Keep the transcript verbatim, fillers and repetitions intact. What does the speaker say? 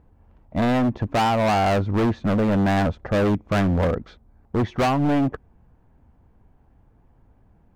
and to finalize recently announced trade frameworks. We strongly encourage